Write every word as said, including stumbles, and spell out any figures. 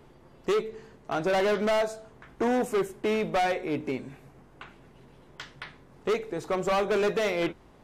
ठीक, आंसर आ गया अपने पास टू फिफ्टी बाई एटीन। ठीक, तो इसको हम सॉल्व कर लेते हैं।